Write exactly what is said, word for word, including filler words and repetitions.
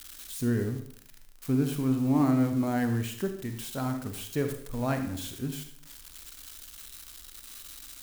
through, for this was one of my restricted stock of stiff politenesses.